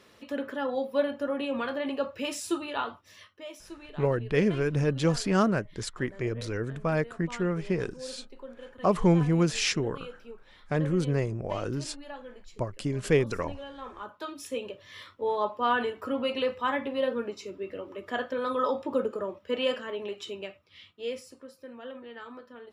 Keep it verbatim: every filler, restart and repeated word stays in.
Lord David had Josiana discreetly observed by a creature of his, of whom he was sure, and whose name was Barkilphedro.